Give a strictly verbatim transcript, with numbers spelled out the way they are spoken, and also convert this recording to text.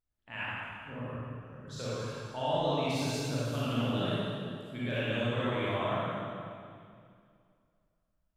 app or so all of these systems have a fundamental limit. We've got to know where we are.